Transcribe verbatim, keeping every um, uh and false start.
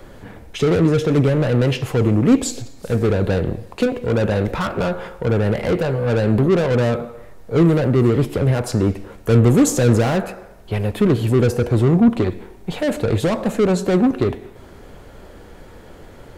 Stell dir an dieser Stelle gerne mal einen Menschen vor, den du liebst, entweder dein Kind oder deinen Partner oder deine Eltern oder deinen Bruder oder irgendjemanden, der dir richtig am Herzen liegt. Dein Bewusstsein sagt, ja natürlich, ich will, dass der Person gut geht. Ich helfe dir, ich sorge dafür, dass es dir gut geht.